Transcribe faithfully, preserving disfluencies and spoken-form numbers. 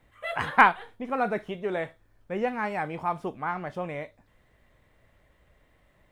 นี่กำลังจะคิดอยู่เลยแล้วยังไงอ่ะมีความสุขมากไหมช่วงนี้